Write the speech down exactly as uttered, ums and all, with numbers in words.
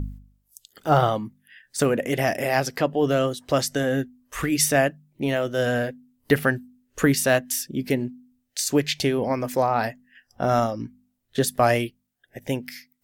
Um, so it it, ha- it has a couple of those, plus the preset, you know, the different presets you can switch to on the fly, um, just by, I think,